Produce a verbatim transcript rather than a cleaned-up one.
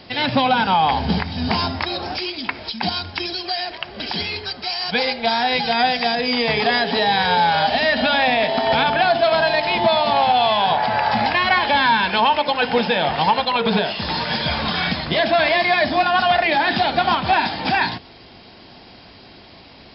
Venezolano. Venga, venga, venga, D J, gracias. Eso es. Aplauso para el equipo naranja. Nos vamos con el pulseo, nos vamos con el pulseo. Y eso, y ahí, sube la mano para arriba. Eso, come on, va, va.